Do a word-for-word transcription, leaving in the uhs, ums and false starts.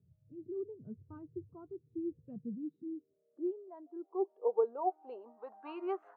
including a spicy cottage cheese preparation, green lentil cooked over low flame with various